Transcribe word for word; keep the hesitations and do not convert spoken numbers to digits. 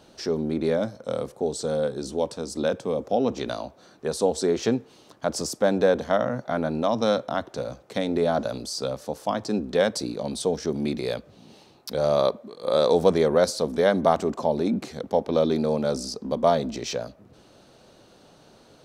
Social media, uh, of course, uh, is what has led to an apology now. The association had suspended her and another actor, Kehinde Adams, uh, for fighting dirty on social media uh, uh, over the arrest of their embattled colleague, popularly known as Baba Ijesha.